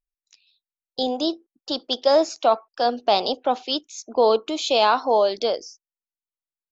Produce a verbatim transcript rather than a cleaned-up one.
In the typical stock company, profits go to shareholders.